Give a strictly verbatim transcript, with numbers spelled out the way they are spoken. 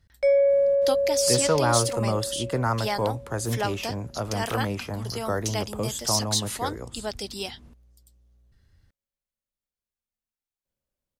This allows the most economical piano, presentation flauta, of guitarra, information acordeón, regarding the post-tonal materials.